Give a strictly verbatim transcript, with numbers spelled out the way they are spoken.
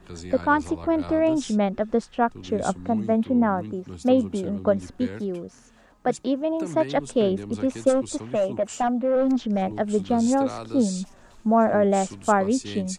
The consequent derangement of the structure of conventionalities may be inconspicuous. But even in such a case, it is safe to say that some derangement of the general scheme, more or less far-reaching,